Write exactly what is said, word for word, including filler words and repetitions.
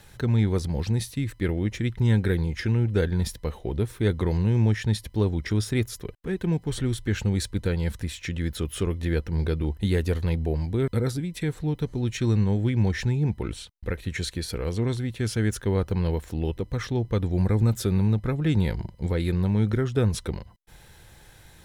и возможностей, в первую очередь неограниченную дальность походов и огромную мощность плавучего средства. Поэтому после успешного испытания в тысяча девятьсот сорок девятом году ядерной бомбы развитие флота получило новый мощный импульс. Практически сразу развитие советского атомного флота пошло по двум равноценным направлениям – военному и гражданскому.